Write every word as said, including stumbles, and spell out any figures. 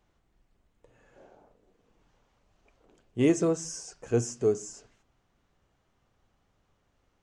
Jesus Christus